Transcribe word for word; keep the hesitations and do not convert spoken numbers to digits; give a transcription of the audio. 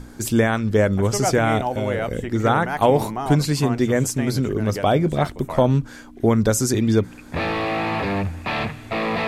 lernen werden. Du hast es ja äh, gesagt, auch künstliche Intelligenzen müssen irgendwas beigebracht bekommen und das ist eben dieser